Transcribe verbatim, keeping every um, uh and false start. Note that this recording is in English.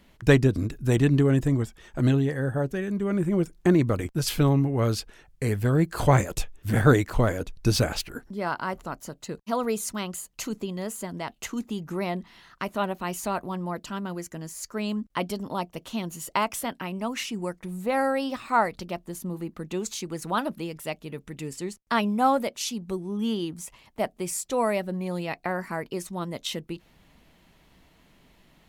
They didn't. They didn't do anything with Amelia Earhart. They didn't do anything with anybody. This film was a very quiet, very quiet disaster. Yeah, I thought so too. Hilary Swank's toothiness and that toothy grin, I thought if I saw it one more time, I was going to scream. I didn't like the Kansas accent. I know she worked very hard to get this movie produced. She was one of the executive producers. I know that she believes that the story of Amelia Earhart is one that should be